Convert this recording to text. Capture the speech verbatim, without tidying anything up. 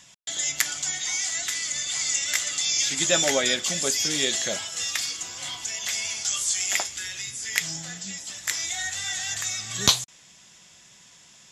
Chigidemo yerkun bastu yerka.